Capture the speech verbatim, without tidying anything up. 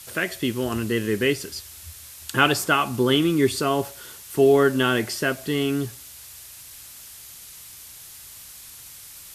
affects people on a day-to-day basis. How to stop blaming yourself for not accepting